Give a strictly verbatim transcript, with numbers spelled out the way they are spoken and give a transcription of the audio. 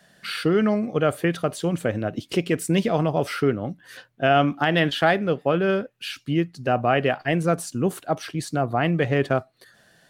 Schönung oder Filtration verhindert. Ich klicke jetzt nicht auch noch auf Schönung. Ähm, eine entscheidende Rolle spielt dabei der Einsatz luftabschließender Weinbehälter